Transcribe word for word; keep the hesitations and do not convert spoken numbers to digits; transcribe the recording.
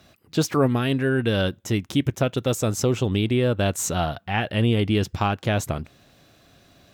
Just a reminder to to keep in touch with us on social media. That's uh, at Any Ideas Podcast on